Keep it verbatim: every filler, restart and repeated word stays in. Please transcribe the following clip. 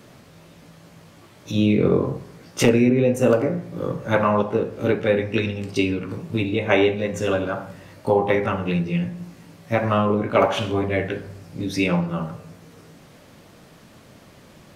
ഈ ചെറിയ ചെറിയ ലെൻസുകളൊക്കെ എറണാകുളത്ത് റിപ്പയറിങ് ക്ലീനിങ് ചെയ്ത് കൊടുക്കും. വലിയ ഹൈ എൻഡ് ലെൻസുകളെല്ലാം കോട്ടയത്താണ് ക്ലീൻ ചെയ്യുന്നത്. എറണാകുളം ഒരു കളക്ഷൻ പോയിൻ്റായിട്ട് യൂസ് ചെയ്യാവുന്നതാണ്.